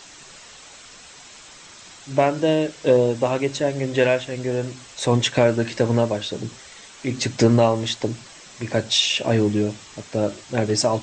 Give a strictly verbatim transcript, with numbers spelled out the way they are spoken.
Ben de e, daha geçen gün Celal Şengör'ün son çıkardığı kitabına başladım. İlk çıktığında almıştım. Birkaç ay oluyor. Hatta neredeyse